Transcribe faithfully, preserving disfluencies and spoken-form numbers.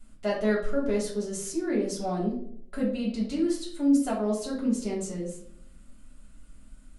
That their purpose was a serious one could be deduced from several circumstances.